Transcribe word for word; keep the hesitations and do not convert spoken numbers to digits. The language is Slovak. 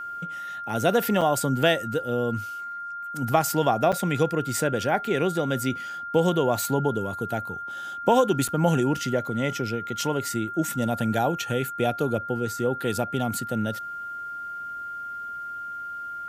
A zadefinoval som dve, d, uh, dva slova. Dal som ich oproti sebe, že aký je rozdiel medzi pohodou a slobodou ako takou. Pohodu by sme mohli určiť ako niečo, že keď človek si ufne na ten gauč, hej, v piatok a povie si, OK, zapínam si ten net.